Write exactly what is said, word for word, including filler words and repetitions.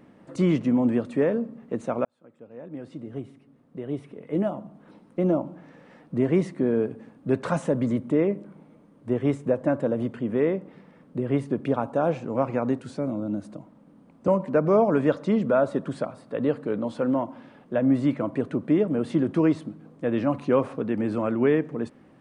Tige du monde virtuel et de sa relation avec le réel, mais aussi des risques, des risques énormes, énormes, des risques de traçabilité, des risques d'atteinte à la vie privée, des risques de piratage. On va regarder tout ça dans un instant. Donc d'abord, le vertige, bah, c'est tout ça. C'est-à-dire que non seulement la musique en peer-to-peer, mais aussi le tourisme. Il y a des gens qui offrent des maisons à louer pour les...